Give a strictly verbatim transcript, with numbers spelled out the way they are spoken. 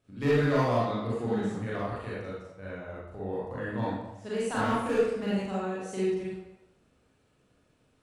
lever jag av den, då får vi liksom hela paketet eh, på, på en gång. Så det är samma frukt, men det tar sig uttryck